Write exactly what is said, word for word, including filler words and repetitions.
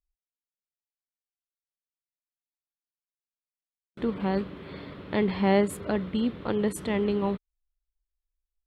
to health and has a deep understanding of